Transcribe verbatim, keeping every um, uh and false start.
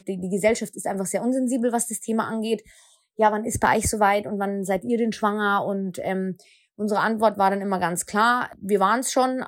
Die, die Gesellschaft ist einfach sehr unsensibel, was das Thema angeht. Ja, wann ist bei euch soweit und wann seid ihr denn schwanger? Und ähm, unsere Antwort war dann immer ganz klar, wir waren es schon,